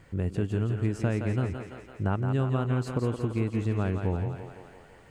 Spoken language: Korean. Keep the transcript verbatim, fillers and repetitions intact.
맺어주는 회사에게는 남녀만을 서로 소개해주지 말고